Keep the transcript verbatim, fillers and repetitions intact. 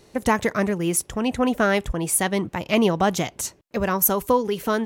of Doctor Underly's twenty twenty-five twenty-seven biennial budget. It would also fully fund